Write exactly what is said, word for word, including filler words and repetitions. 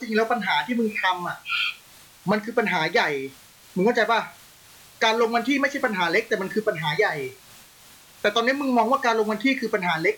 จริงแล้วปัญหาที่มึงทำอ่ะมันคือปัญหาใหญ่มึงเข้าใจป่ะการลงวันที่ไม่ใช่ปัญหาเล็กแต่มันคือปัญหาใหญ่แต่ตอนนี้มึงมองว่าการลงวันที่คือปัญหาเล็ก